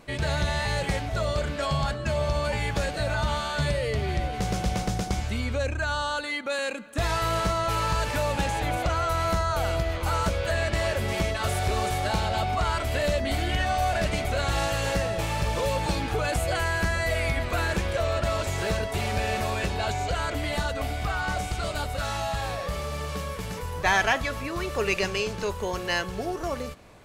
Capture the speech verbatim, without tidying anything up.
Intorno a noi vedrai, ti verrà libertà. Come si fa a tenermi nascosta la parte migliore di te? Ovunque sei per conoscerti meno e lasciarmi ad un passo da te. Da Radio Più in collegamento con Muro